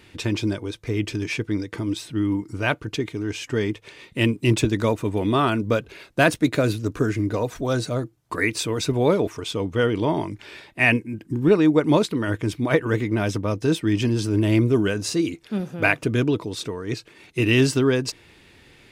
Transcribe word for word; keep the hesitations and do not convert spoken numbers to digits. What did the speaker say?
attention that was paid to the shipping that comes through that particular strait and into the Gulf of Oman. But that's because the Persian Gulf was our great source of oil for so very long. And really what most Americans might recognize about this region is the name the Red Sea. Mm-hmm. Back to biblical stories. It is the Red Sea.